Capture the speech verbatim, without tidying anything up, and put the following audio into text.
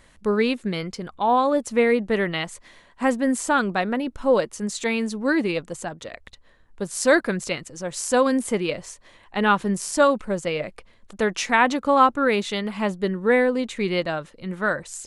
Bereavement, in all its varied bitterness, has been sung by many poets in strains worthy of the subject. But circumstances are so insidious, and often so prosaic, that their tragical operation has been rarely treated of in verse.